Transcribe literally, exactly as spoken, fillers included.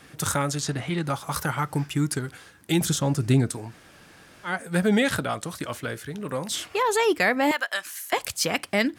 te gaan, zit ze de hele dag achter haar computer interessante dingen te doen. Maar we hebben meer gedaan, toch, die aflevering, Laurence? Ja, zeker. We hebben een factcheck en